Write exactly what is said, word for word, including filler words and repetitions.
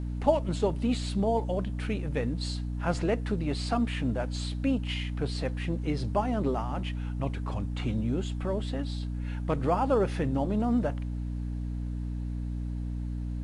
Importance of these small auditory events has led to the assumption that speech perception is by and large not a continuous process, but rather a phenomenon that